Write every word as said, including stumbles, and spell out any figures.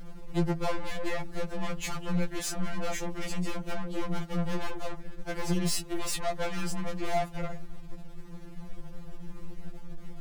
И дополнение к этому отчету, написанному нашим президентом Гилбертом Делонгом, оказались весьма полезными для автора.